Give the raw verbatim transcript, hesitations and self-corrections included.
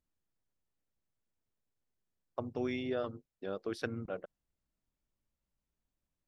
Không, tôi ờ, giờ tôi xin rồi.